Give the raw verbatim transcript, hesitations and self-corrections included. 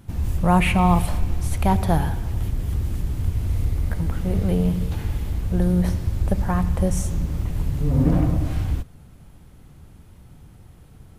rush off, scatter, completely lose the practice.